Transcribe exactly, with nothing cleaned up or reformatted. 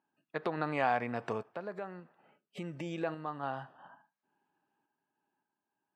itong nangyari na to, talagang hindi lang mga